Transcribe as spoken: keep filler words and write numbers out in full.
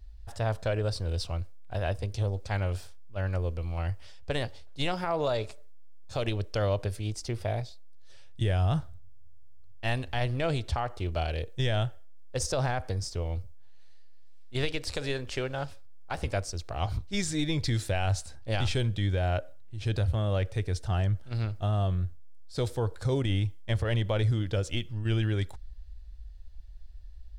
have to have Cody listen to this one. I, I think he'll kind of learn a little bit more. But you know, do you know how like Cody would throw up if he eats too fast? Yeah. And I know he talked to you about it. Yeah. It still happens to him. You think it's because he didn't chew enough? I think that's his problem. He's eating too fast. Yeah. He shouldn't do that. He should definitely like take his time. Mm-hmm. Um, so for Cody and for anybody who does eat really, really quick,